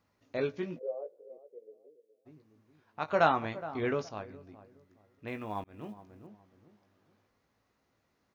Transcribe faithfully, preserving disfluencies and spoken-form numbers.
ఎల్ఫిన్ అక్కడ ఆమె ఏడో సాగింది. నేను ఆమెను